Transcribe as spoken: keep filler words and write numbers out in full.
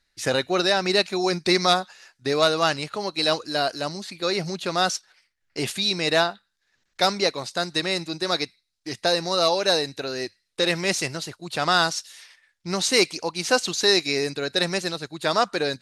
y se recuerde, ah, mirá qué buen tema de Bad Bunny. Es como que la, la, la música hoy es mucho más efímera, cambia constantemente. Un tema que está de moda ahora, dentro de tres meses no se escucha más. No sé, qui- o quizás sucede que dentro de tres meses no se escucha más, pero en-